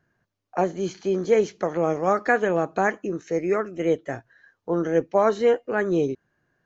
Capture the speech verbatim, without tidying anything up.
Es distingeix per la roca de la part inferior dreta, on reposa l'anyell.